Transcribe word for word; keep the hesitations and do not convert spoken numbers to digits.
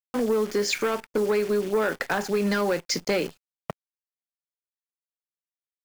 will disrupt the way we work as we know it today.